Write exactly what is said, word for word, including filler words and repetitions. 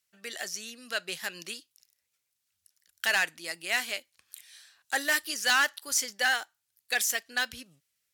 رب العظیم و بحمدی قرار دیا گیا ہے۔ اللہ کی ذات کو سجدہ کر سکنا بھی